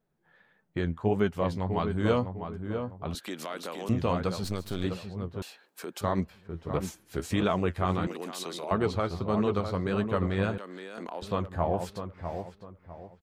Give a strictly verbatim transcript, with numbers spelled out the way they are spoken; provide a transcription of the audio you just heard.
Hier in Covid war es nochmal höher, noch mal höher. Alles geht weiter runter und das ist natürlich für Trump oder für viele Amerikaner ein Grund zur Sorge. Das heißt aber nur, dass Amerika mehr im Ausland kauft.